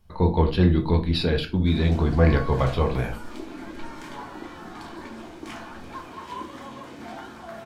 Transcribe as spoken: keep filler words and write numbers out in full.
Europako Kontseiluko Giza Eskubideen Goi Mailako Batzordea.